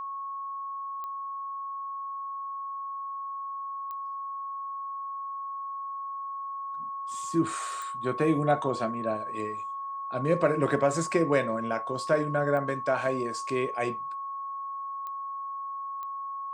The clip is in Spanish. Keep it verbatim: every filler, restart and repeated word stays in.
Sí, uf, yo te digo una cosa, mira, eh, a mí me parece, lo que pasa es que, bueno, en la costa hay una gran ventaja y es que hay